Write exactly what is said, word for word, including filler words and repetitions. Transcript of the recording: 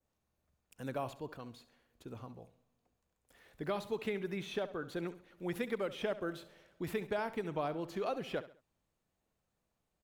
And the gospel comes to the humble. The gospel came to these shepherds, and when we think about shepherds, we think back in the Bible to other shepherds.